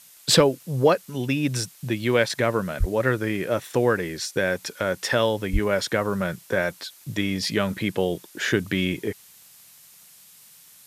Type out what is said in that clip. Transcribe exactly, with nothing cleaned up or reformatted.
So what leads the U S government? What are the authorities that uh, tell the U S government that these young people should be